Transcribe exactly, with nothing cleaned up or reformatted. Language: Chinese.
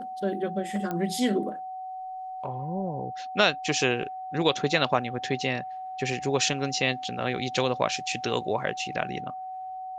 所以就会去想去记录吧。哦，那就是如果推荐的话，你会推荐就是如果申根签只能有一周的话，是去德国还是去意大利呢？